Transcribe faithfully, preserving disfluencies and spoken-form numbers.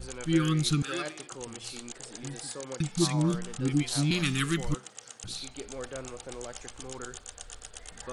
beyond some tactical machine because it uses so much power and it doesn't have and every you get more done with an electric motor.